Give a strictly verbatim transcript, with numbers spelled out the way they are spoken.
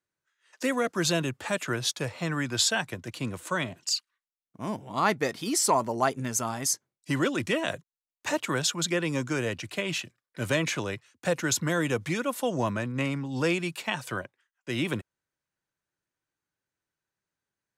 They represented Petrus to Henry the Second, the King of France. Oh, I bet he saw the light in his eyes. He really did. Petrus was getting a good education. Eventually, Petrus married a beautiful woman named Lady Catherine. They even